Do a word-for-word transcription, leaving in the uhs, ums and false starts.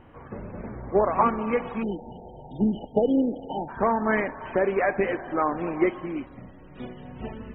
قرآن یکی، بیشترین احکام شریعت اسلامی یکی.